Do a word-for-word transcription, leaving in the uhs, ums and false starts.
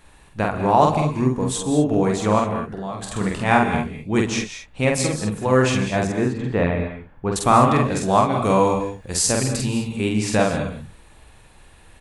That rollicking group of schoolboys yonder belongs to an academy, which, handsome and flourishing as it is today, was founded as long ago as seventeen eighty-seven.